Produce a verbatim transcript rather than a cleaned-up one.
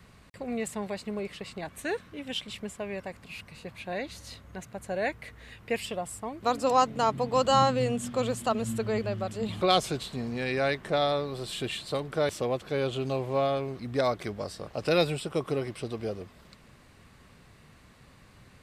U mnie są właśnie moi chrześniacy i wyszliśmy sobie tak troszkę się przejść na spacerek. Pierwszy raz są. Bardzo ładna pogoda, więc korzystamy z tego jak najbardziej. Klasycznie, nie? Jajka, sześćconka, sałatka jarzynowa i biała kiełbasa. A teraz już tylko kroki przed obiadem.